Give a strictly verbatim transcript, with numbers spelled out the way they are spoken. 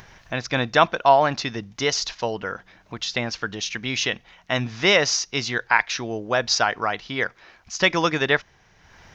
and it's going to dump it all into the dist folder, which stands for distribution. And this is your actual website right here. Let's take a look at the difference.